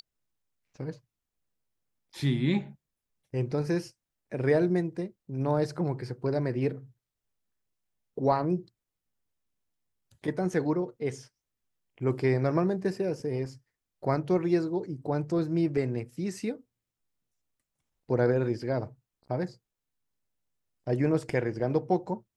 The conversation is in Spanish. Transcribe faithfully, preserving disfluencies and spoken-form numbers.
¿sabes? Sí, Entonces, realmente no es como que se pueda medir cuán, qué tan seguro es. Lo que normalmente se hace es cuánto riesgo y cuánto es mi beneficio por haber arriesgado, ¿sabes? Hay unos que arriesgando poco